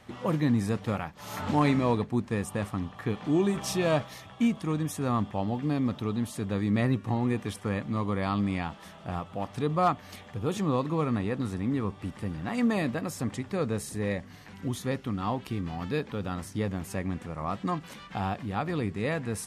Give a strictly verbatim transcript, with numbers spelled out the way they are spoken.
organizatora. Moje ime ovoga puta je Stefan K. Ulić i trudim se da vam pomognem, trudim se da vi meni pomognete, što je mnogo realnija a, potreba, da dođemo do odgovora na jedno zanimljivo pitanje. Naime, danas sam čitao da se u svetu nauke i mode, to je danas jedan segment verovatno, a, javila ideja da se